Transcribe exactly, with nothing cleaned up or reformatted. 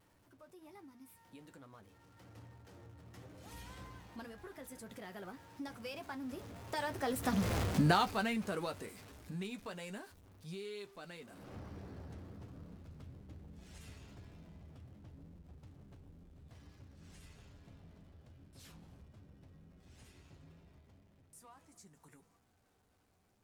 కాకపోతే ఎలా మనస్ ఎందుకు నమ్మాలి? మనం ఎప్పుడు కలిసే చోటుకి రాగలవా? నాకు వేరే పని ఉంది, తర్వాత కలుస్తాను. నా పనైన తర్వాతే నీ పనైనా ఏ పనైనా. స్వాతి చినుకులు